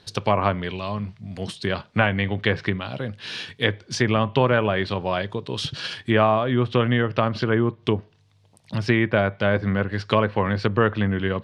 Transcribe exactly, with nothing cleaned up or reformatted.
sitä parhaimmillaan on mustia, näin niin kuin keskimäärin. Et sillä on todella iso vaikutus. Ja just oli New York Timesilla juttu siitä, että esimerkiksi Kaliforniassa Berkeleyn yliopistossa